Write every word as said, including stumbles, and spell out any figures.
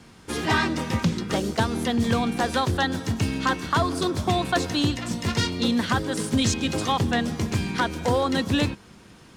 Den ganzen Lohn versoffen, hat Haus und Hof verspielt. Ihn hat es nicht getroffen, hat ohne Glück